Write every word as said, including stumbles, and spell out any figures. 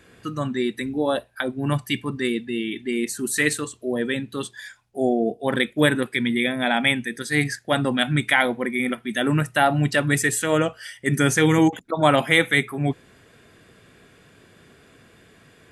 donde tengo algunos tipos de, de, de sucesos o eventos o, o recuerdos que me llegan a la mente. Entonces es cuando más me cago, porque en el hospital uno está muchas veces solo, entonces uno busca como a los jefes, como